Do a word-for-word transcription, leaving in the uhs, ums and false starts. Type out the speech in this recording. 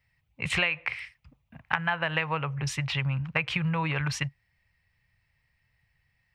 It's like another level of lucid dreaming. Like you know you're lucid